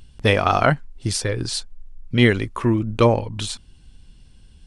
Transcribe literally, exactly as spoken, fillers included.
They are, he says, merely crude daubs.